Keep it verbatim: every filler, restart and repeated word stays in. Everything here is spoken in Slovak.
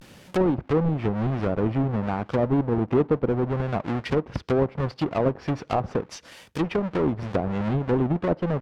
Po ich ponížení za režijné náklady boli tieto prevedené na účet spoločnosti Alexis Assets, pričom po ich zdanení boli vyplatené